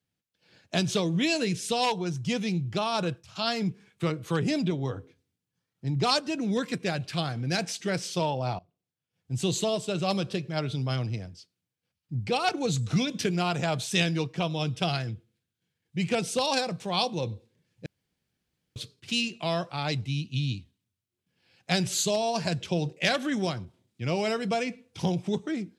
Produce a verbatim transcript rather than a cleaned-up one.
And so really, Saul was giving God a time for, for him to work. And God didn't work at that time, and that stressed Saul out. And so Saul says, I'm going to take matters in my own hands. God was good to not have Samuel come on time because Saul had a problem. It was P R I D E. And Saul had told everyone, you know what, everybody? Don't worry.